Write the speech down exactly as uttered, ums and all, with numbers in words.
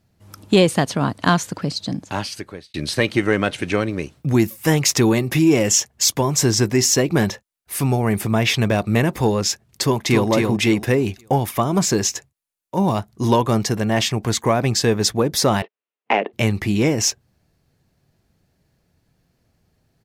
Yes, that's right. Ask the questions. Ask the questions. Thank you very much for joining me. With thanks to N P S, sponsors of this segment. For more information about menopause, talk to your talk local to your G P or pharmacist, or log on to the National Prescribing Service website at N P S